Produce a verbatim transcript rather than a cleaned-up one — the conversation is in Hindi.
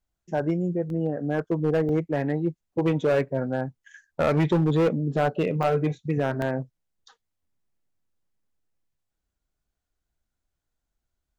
शादी नहीं करनी है, मैं तो मेरा यही प्लान है कि खूब एंजॉय करना है। अभी तो मुझे जाके मालदीव्स भी जाना है।